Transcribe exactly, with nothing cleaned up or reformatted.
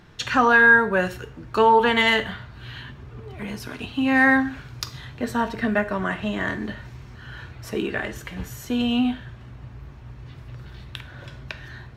color with gold in it. There it is right here. Guess I'll have to come back on my hand so you guys can see.